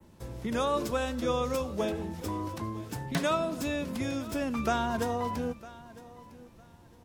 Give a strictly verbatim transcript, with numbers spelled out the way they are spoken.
He knows when you're away. He knows if you've been bad or good.